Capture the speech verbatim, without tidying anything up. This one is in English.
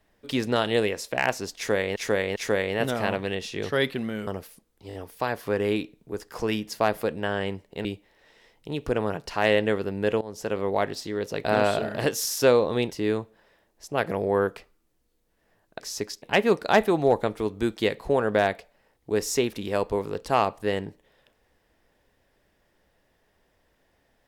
Yuki's not nearly as fast as Trey. Trey, Trey, that's no, kind of an issue. Trey can move on a, you know, five foot eight with cleats, five foot nine, and he, and you put him on a tight end over the middle instead of a wide receiver. It's like, uh, no, so I mean, too, it's not gonna work. Six. I feel I feel more comfortable with Buki at cornerback with safety help over the top than